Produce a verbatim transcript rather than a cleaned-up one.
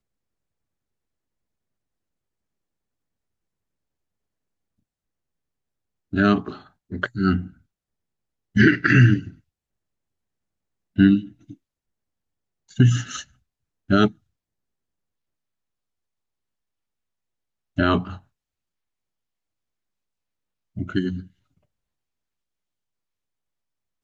Ja, okay. Hm. Ja, ja, okay.